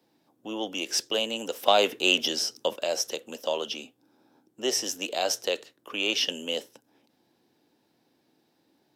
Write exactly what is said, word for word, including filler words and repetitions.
We will be explaining the five ages of Aztec mythology. This is the Aztec creation myth.